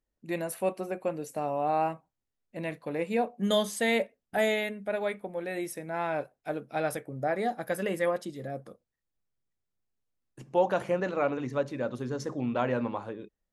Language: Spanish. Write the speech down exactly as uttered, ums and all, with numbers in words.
de unas fotos de cuando estaba en el colegio. No sé en Paraguay cómo le dicen a, a lo- a la secundaria. Acá se le dice bachillerato. Poca gente realmente le dice bachillerato, se dice secundaria nomás.